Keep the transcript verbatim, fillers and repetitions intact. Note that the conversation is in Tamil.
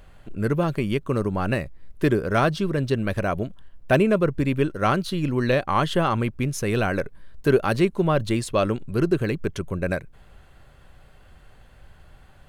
நிர்வாக இயக்குநருமான திரு ராஜீவ் ரஞ்சன் மெஹ்ராவும், தனிநபர் பிரிவில் ராஞ்சியில் உள்ள ஆஷா அமைப்பின் செயலாளர் திரு அஜய்குமார் ஜெய்ஸ்வாலும் விருதுகளை பெற்றுக்கொண்டனர்.